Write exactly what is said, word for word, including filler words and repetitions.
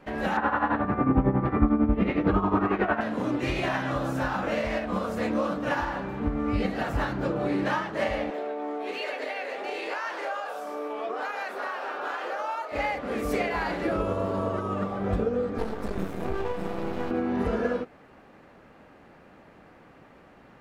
Un día nos sabremos encontrar. Mientras tanto, cuídate y que te bendiga Dios. No hagas nada malo que no hiciera yo.